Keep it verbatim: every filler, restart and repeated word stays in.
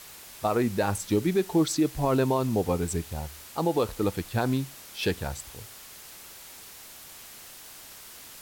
برای دستیابی به کرسی پارلمان مبارزه کرد، اما با اختلاف کمی شکست خورد.